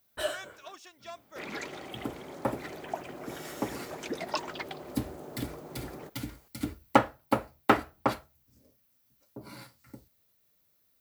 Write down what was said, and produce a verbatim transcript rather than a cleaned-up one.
Ocean jumper.